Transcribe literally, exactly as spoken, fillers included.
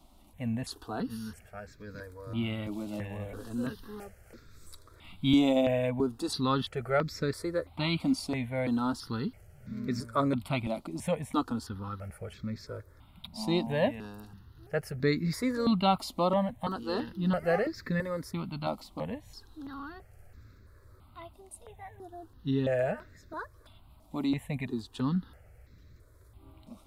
In this place? In this place where they were. Yeah, where they yeah. were. And that, yeah, we've dislodged a grub, so see that there you can see very nicely. Mm. It's, I'm going to take it out. It's not, it's not going to survive, unfortunately. So, see oh, it there? Yeah. That's a bee. You see the little dark spot on it, on it there? You know what that is? Can anyone see what the dark spot is? No. I can see that little yeah. dark spot. What do you think it is, John?